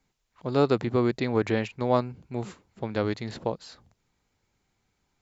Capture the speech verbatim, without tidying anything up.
although the people waiting were drenched no one moved from their waiting spots